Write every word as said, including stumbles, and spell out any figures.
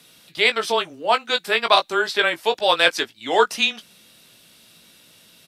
Again, there's only one good thing about Thursday Night Football, and that's if your team